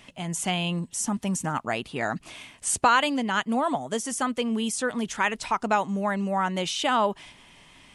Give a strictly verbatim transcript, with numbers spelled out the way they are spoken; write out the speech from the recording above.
and saying something's not right here. Spotting the not normal. This is something we certainly try to talk about more and more on this show.